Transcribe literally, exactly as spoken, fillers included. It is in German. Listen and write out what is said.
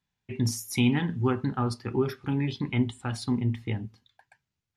Die Szenen wurden aus der ursprünglichen Endfassung entfernt.